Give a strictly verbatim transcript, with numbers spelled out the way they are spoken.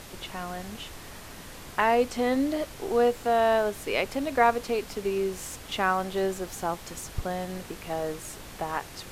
the challenge. I tend with, uh, let's see, I tend to gravitate to these challenges of self-discipline because that